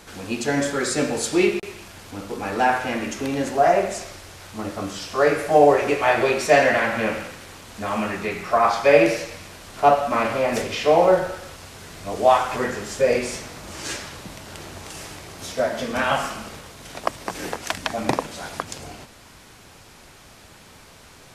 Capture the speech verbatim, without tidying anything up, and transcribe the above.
When he turns for a simple sweep, I'm going to put my left hand between his legs. I'm going to come straight forward and get my weight centered on him. Now I'm going to dig cross face, cup my hand to his shoulder, I'm going to walk towards his face, stretch him out, come in.